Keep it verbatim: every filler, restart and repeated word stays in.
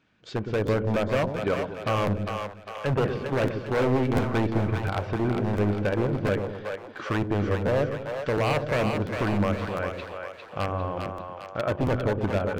since I've learned myself, um, and they're like slowly increasing capacity in these stadiums, like creeping in there. The last time it was pretty much like, um, I think I talked about it